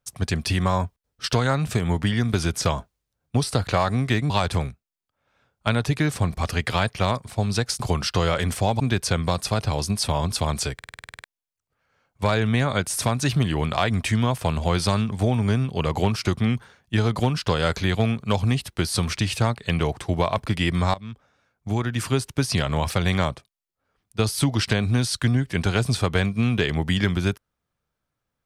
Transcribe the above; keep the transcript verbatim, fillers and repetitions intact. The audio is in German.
mit dem Thema Steuern für Immobilienbesitzer. Musterklagen gegen Breitung. Ein Artikel von Patrick Reitler vom sechsten Grundsteuerinform Dezember zweitausendzweiundzwanzig. Weil mehr als zwanzig Millionen Eigentümer von Häusern, Wohnungen oder Grundstücken ihre Grundsteuererklärung noch nicht bis zum Stichtag Ende Oktober abgegeben haben, wurde die Frist bis Januar verlängert. Das Zugeständnis genügt Interessensverbänden der Immobilienbesitzer